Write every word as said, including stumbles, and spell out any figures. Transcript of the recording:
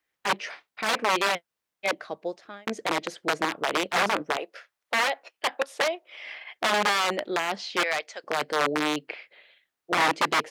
I tried reading it a couple times, and I just was not ready. I wasn't ripe for it, I would say. And then last year, I took, like, a week, went to big